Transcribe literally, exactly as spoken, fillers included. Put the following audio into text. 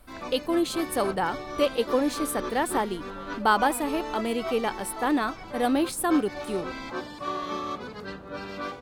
एकोणीसशे चौदा ते एकोणीसशे सतरा साली बाबासाहेब अमेरिकेला असताना रमेशचा मृत्यू.